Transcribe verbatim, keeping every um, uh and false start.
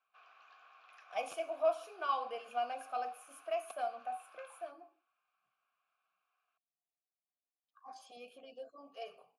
Aí chega o roxinol deles lá na escola se expressando, tá se expressando. A tia que lida com